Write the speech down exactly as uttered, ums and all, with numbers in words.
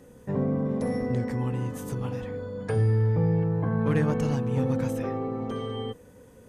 ぬくもりに包まれる。俺はただ身を任せ